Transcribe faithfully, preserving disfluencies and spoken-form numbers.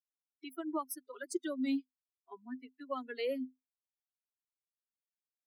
Tiffin box தொலைச்சிட்டோமே, அம்மா திட்டுவாங்களே.